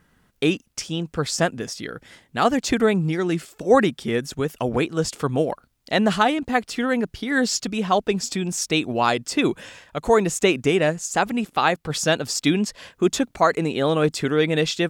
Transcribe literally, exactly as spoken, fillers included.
eighteen percent this year. Now they're tutoring nearly forty kids with a waitlist for more. And the high-impact tutoring appears to be helping students statewide, too. According to state data, seventy-five percent of students who took part in the Illinois Tutoring Initiative